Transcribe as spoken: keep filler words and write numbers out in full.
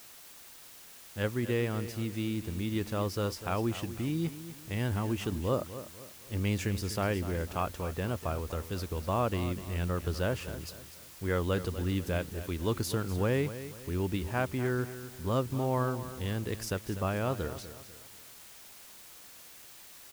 Every day on T V, the media tells us how we should be and how we should look. In mainstream society, we are taught to identify with our physical body and our possessions. We are led to believe that if we look a certain way, we will be happier, loved more, and accepted by others.